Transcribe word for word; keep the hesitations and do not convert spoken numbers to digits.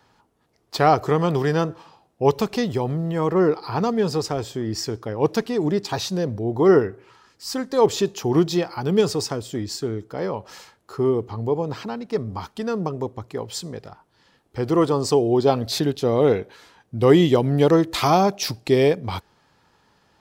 자, 그러면 우리는 어떻게 염려를 안 하면서 살 수 있을까요? 어떻게 우리 자신의 목을 쓸데없이 조르지 않으면서 살 수 있을까요? 그 방법은 하나님께 맡기는 방법밖에 없습니다. 베드로전서 오 장 칠 절, 너희 염려를 다 주께 맡